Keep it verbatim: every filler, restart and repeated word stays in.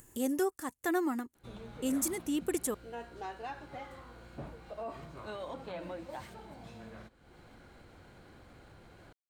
എന്തോ കത്തണ മണം. എഞ്ചിന് തീപിടിച്ചോ?